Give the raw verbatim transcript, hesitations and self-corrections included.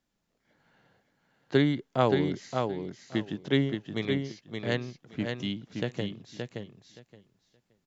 three hours, fifty-three minutes, and fifty seconds.